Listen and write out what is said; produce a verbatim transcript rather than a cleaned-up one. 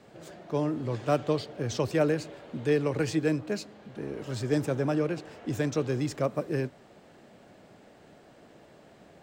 con los datos eh, sociales de los residentes, de residencias de mayores y centros de discapacidad. Eh,